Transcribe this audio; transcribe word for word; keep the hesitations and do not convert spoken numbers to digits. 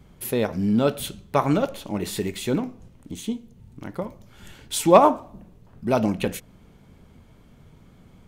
faire note par note en les sélectionnant, ici, d'accord? Soit, là dans le cas de